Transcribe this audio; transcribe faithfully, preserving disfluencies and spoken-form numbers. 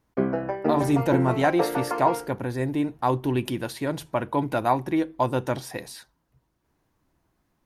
Els intermediaris fiscals que presentin autoliquidacions per compte d'altri o de tercers.